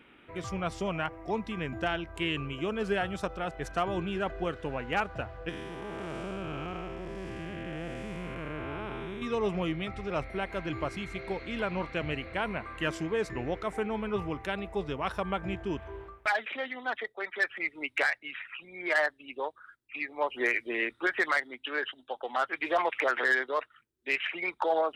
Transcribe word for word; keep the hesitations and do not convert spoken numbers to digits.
Es una zona continental que en millones de años atrás estaba unida a Puerto Vallarta. Los movimientos de las placas del Pacífico y la norteamericana, que a su vez provoca fenómenos volcánicos de baja magnitud. Ahí sí hay una secuencia sísmica y sí ha habido sismos de, de, pues de magnitudes un poco más, digamos que alrededor de cinco